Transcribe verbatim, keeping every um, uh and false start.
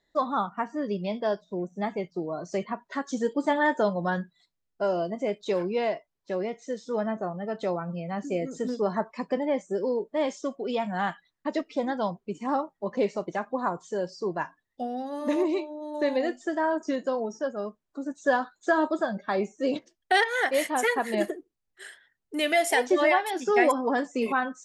说哈，他是里面的厨师那些煮了，所以他他其实不像那种我们呃那些九月九月吃素的那种那个九王爷那些吃素的，他他跟那些食物那些素不一样啊，他就偏那种比较我可以说比较不好吃的素吧。哦，对，所以每次吃到其实中午吃的时候，不是吃到吃到不是很开心，因为他他没有。你有没有想过？其实外面的素我我很喜欢吃。